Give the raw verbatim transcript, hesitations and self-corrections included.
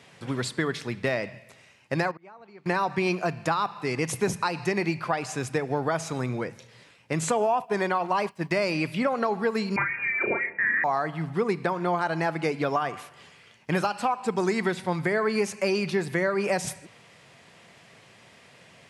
We were spiritually dead. And that reality of now being adopted, it's this identity crisis that we're wrestling with. And so often in our life today, if you don't know really who you are, you really don't know how to navigate your life. And as I talk to believers from various ages, various